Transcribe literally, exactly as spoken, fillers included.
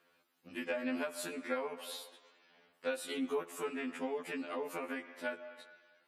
und in deinem Herzen glaubst, dass ihn Gott von den Toten auferweckt hat,